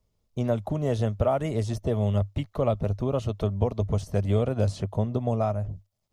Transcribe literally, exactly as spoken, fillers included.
In alcuni esemplari esisteva una piccola apertura sotto il bordo posteriore del secondo molare.